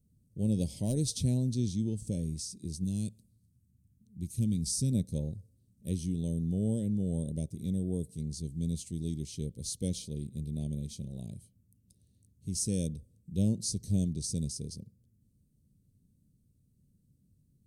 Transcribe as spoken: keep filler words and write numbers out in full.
One of the hardest challenges you will face is not becoming cynical as you learn more and more about the inner workings of ministry leadership, especially in denominational life. He said, "Don't succumb to cynicism."